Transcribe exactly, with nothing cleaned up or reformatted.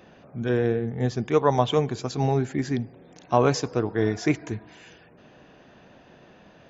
de, en el sentido de programación que se hace muy difícil a veces, pero que existe.